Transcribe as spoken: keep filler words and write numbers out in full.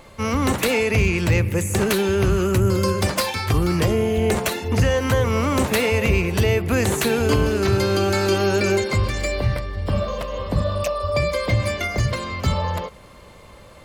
फेरी lips Pune जन्म फेरी lips